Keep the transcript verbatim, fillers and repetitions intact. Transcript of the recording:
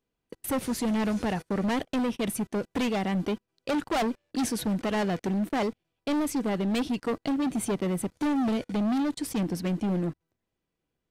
se fusionaron para formar el ejército trigarante, el cual hizo su entrada triunfal en la Ciudad de México el veintisiete de septiembre de mil ochocientos veintiuno.